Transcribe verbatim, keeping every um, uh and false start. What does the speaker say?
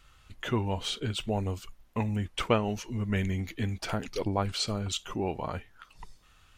Kouros is one of only twelve remaining intact life-size Kourovai.